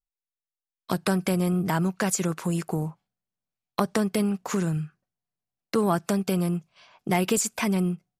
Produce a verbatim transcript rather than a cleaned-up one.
어떤 때는 나뭇가지로 보이고 어떤 땐 구름, 또 어떤 때는 날개짓하는